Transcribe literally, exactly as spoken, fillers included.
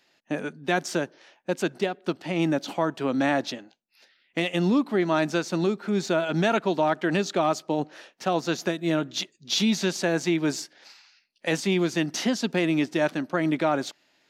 That's a, that's a depth of pain that's hard to imagine. And, and Luke reminds us, and Luke, who's a, a medical doctor in his gospel, tells us that, you know, J- Jesus, as he was, as he was anticipating his death and praying to God, his